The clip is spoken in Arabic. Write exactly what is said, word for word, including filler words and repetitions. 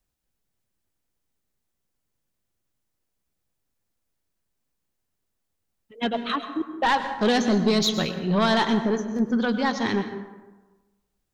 انا بتحسس بقى بطريقه سلبيه شويه، اللي هو لا انت لازم تضرب دي عشان انا